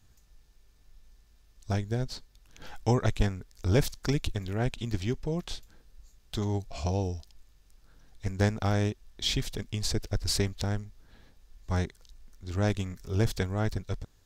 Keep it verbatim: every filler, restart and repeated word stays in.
like that, or I can left click and drag in the viewport to haul, and then I shift and inset at the same time by dragging left and right and up.